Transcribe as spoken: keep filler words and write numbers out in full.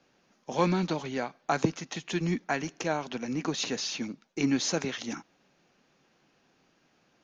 Romain Doria avait été tenu à l'écart de la négociation et ne savait rien.